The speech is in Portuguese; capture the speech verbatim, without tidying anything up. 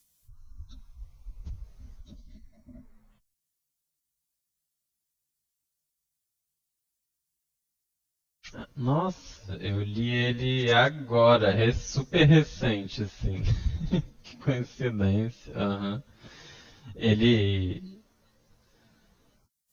Nossa, eu li ele agora, re- super recente, assim. Que coincidência. Aham. Ele.